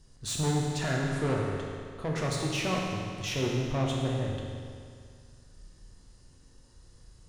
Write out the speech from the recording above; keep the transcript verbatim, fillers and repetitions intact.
The smooth, tanned forehead contrasted sharply with the shaven part of the head.